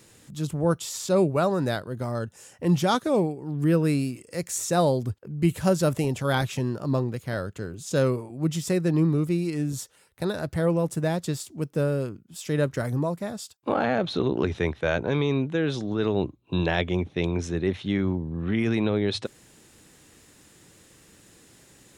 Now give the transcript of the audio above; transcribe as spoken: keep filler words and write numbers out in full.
just worked so well in that regard. And Giaco really excelled because of the interaction among the characters. So would you say the new movie is kind of a parallel to that, just with the straight up Dragon Ball cast? Well, I absolutely think that. I mean, there's little nagging things that if you really know your stuff,